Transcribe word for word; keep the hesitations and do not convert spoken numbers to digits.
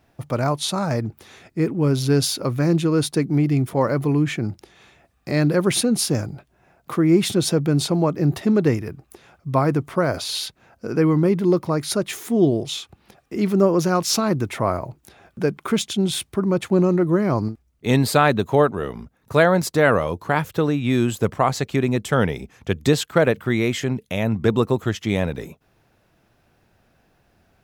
But outside, it was this evangelistic meeting for evolution. And ever since then, creationists have been somewhat intimidated by the press. They were made to look like such fools, even though it was outside the trial, that Christians pretty much went underground. Inside the courtroom, Clarence Darrow craftily used the prosecuting attorney to discredit creation and biblical Christianity.